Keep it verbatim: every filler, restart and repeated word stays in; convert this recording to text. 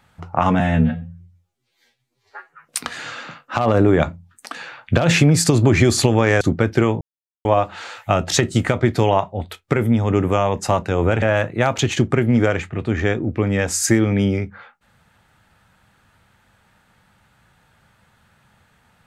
Amen. Haleluja. Další místo z Božího slova je Petrova třetí kapitola od prvního do dvacátého verše. Já přečtu první verš, protože je úplně silný.